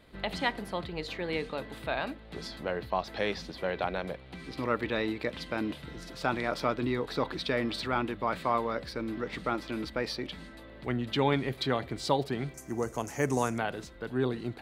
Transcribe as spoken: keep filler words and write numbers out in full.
F T I Consulting is truly a global firm. It's very fast-paced, it's very dynamic. It's not every day you get to spend standing outside the New York Stock Exchange surrounded by fireworks and Richard Branson in a spacesuit. When you join F T I Consulting, you work on headline matters that really impact